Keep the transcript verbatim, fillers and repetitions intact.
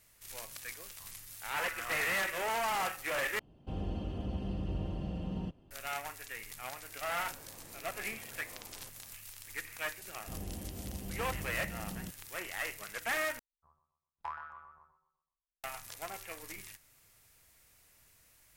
Varsågod. Alex säger åh, Joel. But I want to do, I want to draw a lot of these things. I get Fred to draw. You're Fred? Uh, well, yeah, he's one of the band. Uh, one or two of these.